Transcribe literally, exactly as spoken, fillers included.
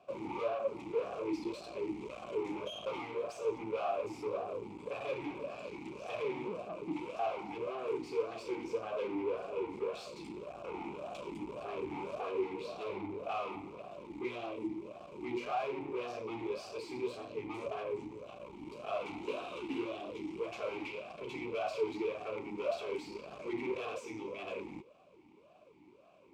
We tried basically this as soon as we came out. Um, yeah, yeah, we tried to get investors, get out of investors. We do have a single